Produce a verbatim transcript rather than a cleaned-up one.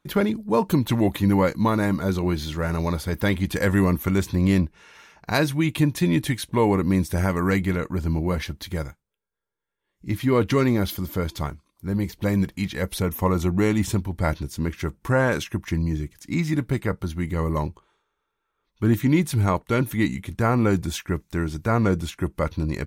twenty, welcome to Walking the Way. My name, as always, is Ran. I want to say thank you to everyone for listening in as we continue to explore what it means to have a regular rhythm of worship together. If you are joining us for the first time, let me explain that each episode follows a really simple pattern. It's a mixture of prayer, scripture, and music. It's easy to pick up as we go along. But if you need some help, don't forget you can download the script. There is a download the script button in the